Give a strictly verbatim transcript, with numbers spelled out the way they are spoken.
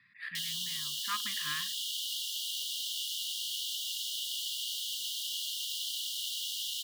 เคยเลี้ยงแมวชอบไหมคะ